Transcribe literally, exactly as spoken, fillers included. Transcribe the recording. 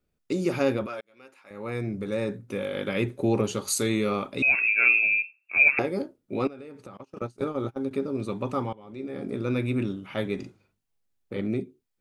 اي حاجه بقى، جماد، حيوان، بلاد، آه، لعيب كوره، شخصيه، اي حاجه. وانا ليا بتاع عشر اسئله ولا حاجه كده بنظبطها مع بعضينا، يعني اللي انا اجيب الحاجه دي. فاهمني؟